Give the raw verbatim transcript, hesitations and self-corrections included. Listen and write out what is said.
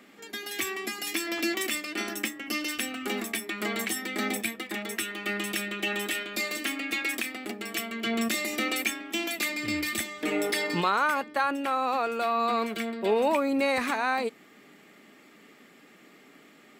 Mata nolong uine hai